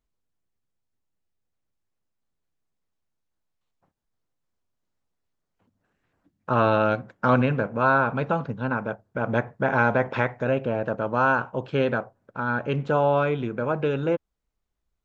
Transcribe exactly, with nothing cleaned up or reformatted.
เอ่อเอาเน้นแบบว่าไม่ต้องถึงขนาดแบบแบบแบ็คแบ็คแบ็คแพ็คก็ได้แกแต่แบบว่าโอเคแบบอ่าเอนจอยหรือแบบว่าเดินเล่น